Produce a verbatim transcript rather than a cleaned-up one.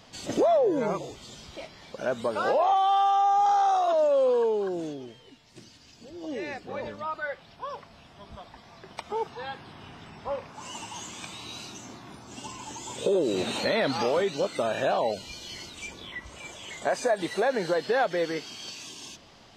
Woo! That bucket. Whoa! Yeah, Boyd and Robert. Oh. Oh. Oh, damn, Boyd. What the hell? That's Sandy Fleming's right there, baby.